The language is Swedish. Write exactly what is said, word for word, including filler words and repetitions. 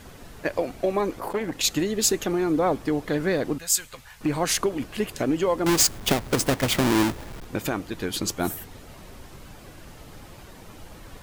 Om, om man sjukskriver sig kan man ju ändå alltid åka iväg. Och dessutom, vi har skolplikt här. Nu jagar man kappen stackars familj med femtio tusen spänn.